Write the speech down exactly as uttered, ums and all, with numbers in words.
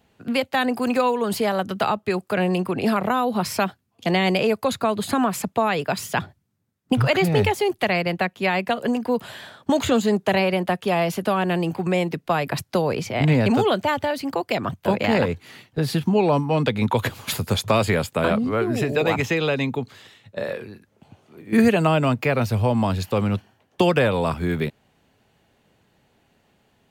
viettää niin kuin joulun siellä tota appiukkonen niin kuin ihan rauhassa ja näin. Ei ole koskaan oltu samassa paikassa. Niin kuin okay. Edes minkä synttäreiden takia, eikä niin kuin muksun synttäreiden takia, ei se ole aina niin kuin menty paikasta toiseen. Niin, niin mulla on tää täysin kokematta okay. vielä. Okei. Siis mulla on montakin kokemusta tästä asiasta. Ja sitten jotenkin silleen niin kuin, yhden ainoan kerran se homma on siis toiminut todella hyvin.